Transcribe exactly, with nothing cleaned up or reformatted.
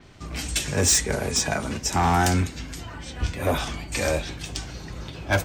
This guy's having a time. Oh my god.